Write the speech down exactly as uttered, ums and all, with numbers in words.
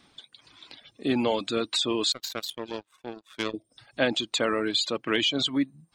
in order to successfully fulfill anti-terrorist operations. We